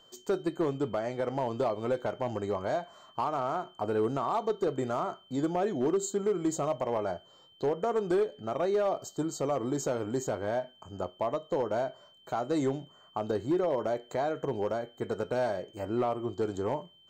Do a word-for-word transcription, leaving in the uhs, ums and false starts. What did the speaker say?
இஷ்டத்துக்கு வந்து பயங்கரமாக வந்து அவங்களே கற்பனை பண்ணிக்குவாங்க. ஆனால் அதில் ஒன்று ஆபத்து அப்படின்னா, இது மாதிரி ஒரு ஸ்டில் ரிலீஸ் ஆனால் பரவாயில்ல, தொடர்ந்து நிறையா ஸ்டில்ஸ் எல்லாம் ரிலீஸ் ஆக ரிலீஸ் ஆக அந்த படத்தோட கதையும் அந்த ஹீரோவோட கேரக்டரும் கூட கிட்டத்தட்ட எல்லாருக்கும் தெரிஞ்சிடும்.